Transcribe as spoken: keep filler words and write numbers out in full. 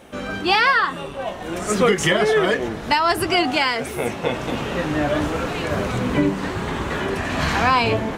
Yeah! That's a good guess, right? That was a good guess. All right.